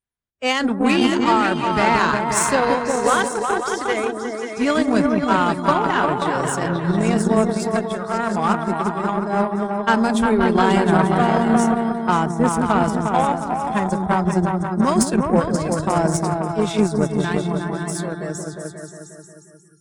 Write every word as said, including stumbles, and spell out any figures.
And we are back. So lots of folks today dealing with uh, phone outages, and you may as well just cut your arm off because we all know how much we rely on our phones. Uh, this caused all kinds of problems, and most importantly, caused issues with nine one one service.